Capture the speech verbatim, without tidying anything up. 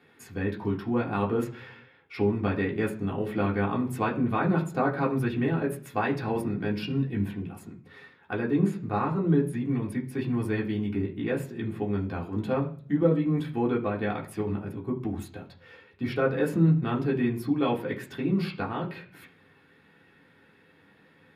des Weltkulturerbes. Schon bei der ersten Auflage am zweiten Weihnachtstag haben sich mehr als zweitausend Menschen impfen lassen. Allerdings waren mit siebenundsiebzig nur sehr wenige Erstimpfungen darunter. Überwiegend wurde bei der Aktion also geboostert. Die Stadt Essen nannte den Zulauf extrem stark.